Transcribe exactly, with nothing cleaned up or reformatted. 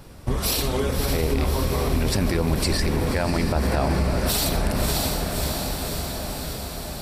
Eh, me he sentido muchísimo, he quedado muy impactado.